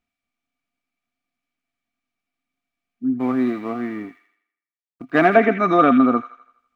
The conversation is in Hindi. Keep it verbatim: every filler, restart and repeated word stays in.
वही वही। तो कनाडा कितना दूर है अपनी तरफ?